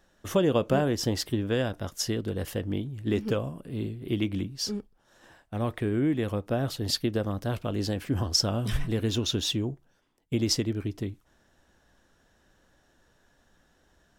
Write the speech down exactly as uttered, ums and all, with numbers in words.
Une fois les repères, mmh. ils s'inscrivaient à partir de la famille, l'État mmh. et, et l'Église. Mmh. Alors que eux, les repères s'inscrivent davantage par les influenceurs, les réseaux sociaux et les célébrités.